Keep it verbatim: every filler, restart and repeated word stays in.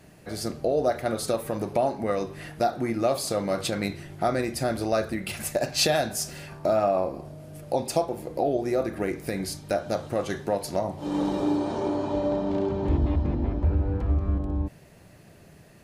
And all that kind of stuff from the Bond world that we love so much. I mean, how many times in life do you get that chance? Uh, on top of all the other great things that that project brought along.